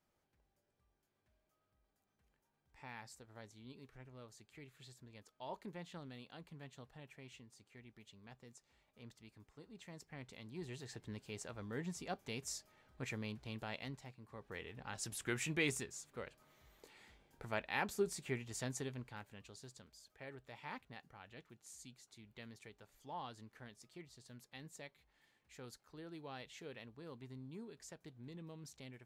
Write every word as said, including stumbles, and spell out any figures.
Pass that provides a uniquely protective level of security for systems against all conventional and many unconventional penetration security breaching methods. Aims to be completely transparent to end users, except in the case of emergency updates, which are maintained by N Tech Incorporated on a subscription basis, of course. Provide absolute security to sensitive and confidential systems. Paired with the HackNet project, which seeks to demonstrate the flaws in current security systems, N S E C shows clearly why it should and will be the new accepted minimum standard of